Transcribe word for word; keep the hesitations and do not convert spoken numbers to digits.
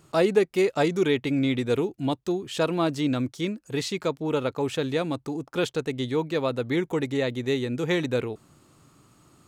ಐದಕ್ಕೆ ಐದು ರೇಟಿಂಗ್ ನೀಡಿದರು ಮತ್ತು ಶರ್ಮಾಜಿ ನಮ್ಕೀನ್, ರಿಷಿ ಕಪೂರರ ಕೌಶಲ್ಯ ಮತ್ತು ಉತ್ಕೃಷ್ಟತೆಗೆ ಯೋಗ್ಯವಾದ ಬೀಳ್ಕೊಡುಗೆಯಾಗಿದೆ ಎಂದು ಹೇಳಿದರು.